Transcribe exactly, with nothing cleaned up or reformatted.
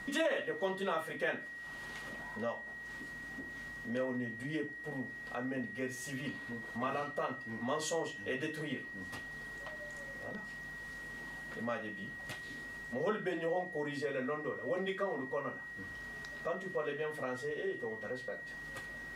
Le continent africain. Non. Mais on est doué pour amener guerre civile, malentente, mensonge et détruire. Voilà. Et moi, j'ai dit, moi, je corriger le London. Quand tu parles bien français, ils te respectent.